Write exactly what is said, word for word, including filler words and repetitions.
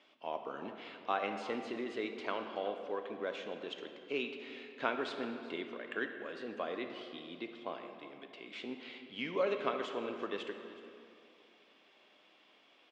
Auburn. Uh, and since it is a town hall for Congressional District eight, Congressman Dave Reichert was invited. He declined the invitation. You are the Congresswoman for District